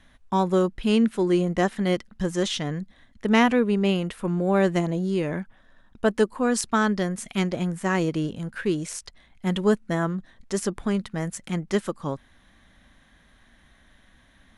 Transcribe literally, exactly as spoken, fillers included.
Although painfully indefinite position, the matter remained for more than a year, but the correspondence and anxiety increased, and with them disappointments and difficulties.